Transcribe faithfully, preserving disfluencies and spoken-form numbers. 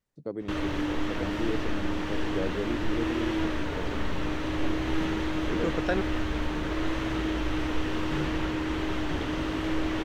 तो कभी नहीं सोची थी सडनली ये सब नहीं होता, ग्रेजुअली धीरे धीरे ये सब चीज़ें ऐसे होंगी। तो ये तो बस पता नहीं।